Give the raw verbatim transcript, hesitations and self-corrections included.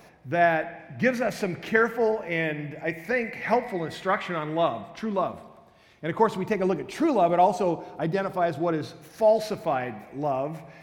that gives us some careful and, I think, helpful instruction on love, true love. And of course, when we take a look at true love, it also identifies what is falsified love.